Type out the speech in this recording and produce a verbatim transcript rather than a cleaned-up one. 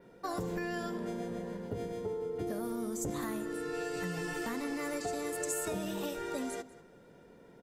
Those tights, I never find another chance to say hey things.